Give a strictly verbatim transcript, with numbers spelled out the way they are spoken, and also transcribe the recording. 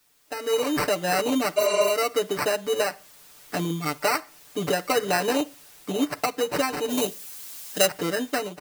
त्यामुळे सगळ्यांनी म्हाका बरो प्रतिसाद दिला आणि म्हाका तुज्या कडल्यानय तीच अपेक्षा आशिल्ली. Restaurant manager